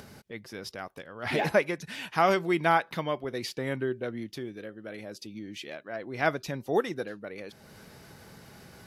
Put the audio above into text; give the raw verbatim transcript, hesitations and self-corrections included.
exist out there, right? Yeah. Like, it's, how have we not come up with a standard W two that everybody has to use yet, right? We have a ten forty that everybody has.